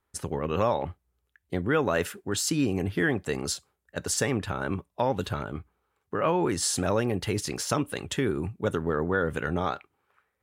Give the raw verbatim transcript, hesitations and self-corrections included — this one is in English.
the world at all. In real life, we're seeing and hearing things at the same time, all the time. We're always smelling and tasting something, too, whether we're aware of it or not.